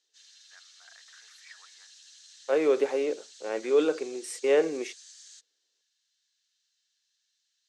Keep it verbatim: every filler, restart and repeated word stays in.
لما تخف شوية. ايوه دي حقيقة، يعني بيقول لك ان السيان مش